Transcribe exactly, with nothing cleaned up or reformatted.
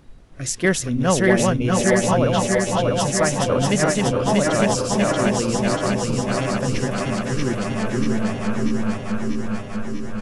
I scarcely know what no knowledge since I have omitted him